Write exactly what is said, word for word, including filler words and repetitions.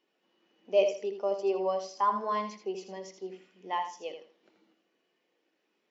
That's because it was someone's Christmas gift last year.